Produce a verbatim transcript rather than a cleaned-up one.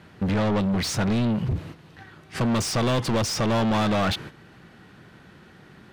الأنبياء والمرسلين ثم الصلاة والسلام على